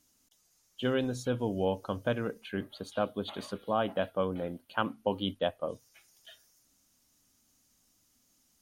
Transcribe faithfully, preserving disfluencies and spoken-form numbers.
During the Civil War, Confederate troops established a supply depot named Camp Boggy Depot.